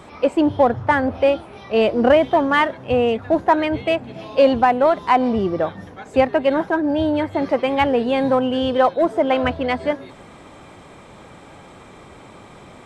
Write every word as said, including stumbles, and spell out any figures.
Es importante eh, retomar eh, justamente el valor al libro, ¿cierto? Que nuestros niños se entretengan leyendo un libro, usen la imaginación.